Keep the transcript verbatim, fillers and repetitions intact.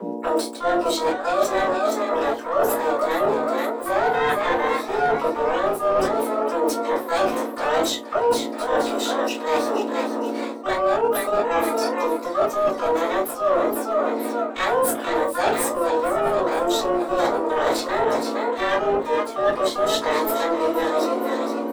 Und türkische Eltern oder Großeltern selber aber hier geboren sind und perfekt Deutsch und Türkisch sprechen. Man nennt sie oft die dritte Generation. eins Komma sechs Millionen Menschen hier in Deutschland haben die türkische Staatsangehörigkeit.